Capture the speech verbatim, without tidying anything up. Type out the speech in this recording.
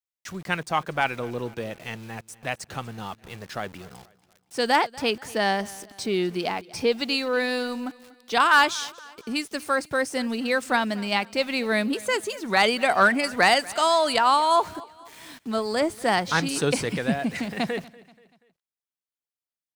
Should we kind of talk about it a little bit, and that's that's coming up in the tribunal. So that takes us to the activity room. Josh, he's the first person we hear from in the activity room. He says he's ready to earn his Red Skull, y'all. Melissa, she... I'm so sick of that.